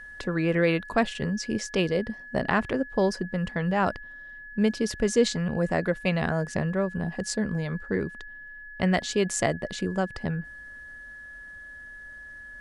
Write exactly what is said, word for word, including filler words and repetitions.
To reiterated questions, he stated that after the polls had been turned out, Mitya's position with Agrafena Alexandrovna had certainly improved, and that she had said that she loved him.